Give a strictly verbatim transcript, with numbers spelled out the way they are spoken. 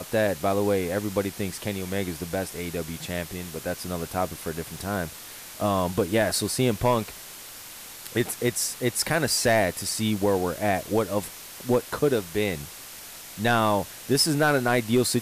that. By the way, everybody thinks Kenny Omega is the best A E W champion, but that's another topic for a different time. Um, but yeah, so C M Punk, it's it's it's kind of sad to see where we're at, what of what could have been. Now, this is not an ideal situation.